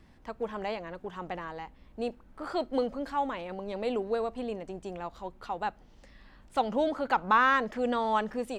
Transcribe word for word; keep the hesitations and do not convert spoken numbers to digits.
ถ้ากูทำได้อย่างนั้นกูทำไปนานแล้วนี่ก็คือมึงเพิ่งเข้าใหม่อะมึงยังไม่รู้เว้ยว่าพี่ลินอะจริงๆแล้วเขาเขาแบบสองทุ่มคือกลับบ้านคือนอนคือสี่